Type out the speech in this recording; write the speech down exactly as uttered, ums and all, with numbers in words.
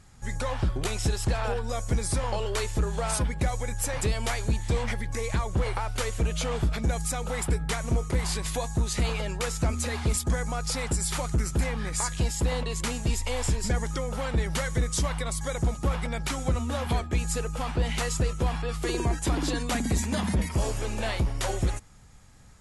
We go wings to the sky, all up in the zone, all the way for the ride. So we got what it takes, damn right we do. Every day I wait, I pray for the truth. Enough time wasted, got no more patience. Fuck who's hating, risk I'm taking. Spread my chances, fuck this dimness. I can't stand this, need these answers. Marathon running, revving the truck, and I sped up, I'm bugging, I do what I'm loving. My beat to the pumping, head stay bumping, fame I'm touching like it's nothing. Overnight, over.